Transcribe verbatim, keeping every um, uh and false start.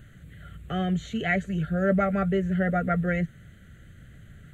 Um, she actually heard about my business, heard about my brand.